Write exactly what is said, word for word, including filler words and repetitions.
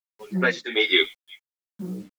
Pleasure to meet you.